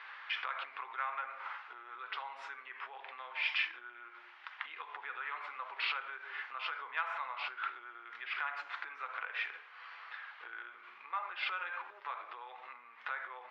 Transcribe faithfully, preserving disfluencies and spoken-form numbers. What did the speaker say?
czy takim programem leczącym niepłodność i odpowiadającym na potrzeby naszego miasta, naszych mieszkańców w tym zakresie. Mamy szereg uwag do tego